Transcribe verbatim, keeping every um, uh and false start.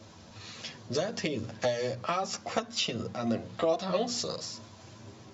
That is, I ask questions and got answers.